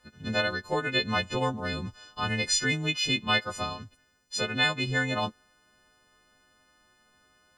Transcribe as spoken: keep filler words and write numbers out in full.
and then I recorded it in my dorm room on an extremely cheap microphone. So to now be hearing it on